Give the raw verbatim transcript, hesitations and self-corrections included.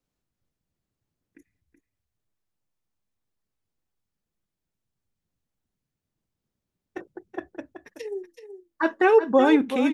Até o banho quente